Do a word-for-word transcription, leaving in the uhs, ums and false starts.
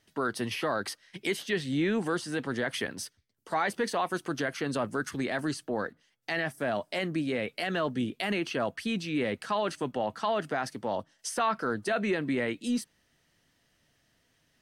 experts and sharks. It's just you versus the projections. PrizePicks offers projections on virtually every sport. N F L, N B A, M L B, N H L, P G A, college football, college basketball, soccer, W N B A, East.